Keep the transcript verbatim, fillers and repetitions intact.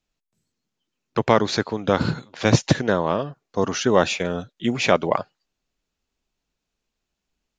"Po paru sekundach westchnęła, poruszyła się i usiadła."